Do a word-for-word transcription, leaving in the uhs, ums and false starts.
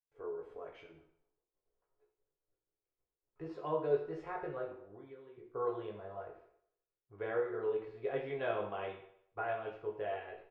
for reflection. This all goes, this happened like really early in my life. Very early, because as you know, my biological dad